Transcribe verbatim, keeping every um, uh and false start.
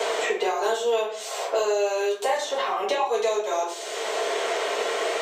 去钓，但是呃在池塘钓会钓的比较